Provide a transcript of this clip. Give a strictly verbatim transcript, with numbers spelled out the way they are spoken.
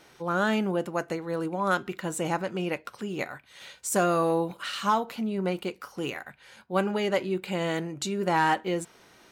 align with what they really want because they haven't made it clear. So how can you make it clear? One way that you can do that is